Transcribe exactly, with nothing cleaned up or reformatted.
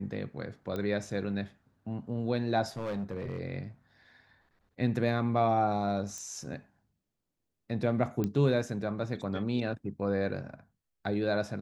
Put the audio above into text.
pues podría ser un, ef- un- un buen lazo entre, entre ambas, entre ambas culturas, entre ambas Sí. economías y poder ayudar a hacer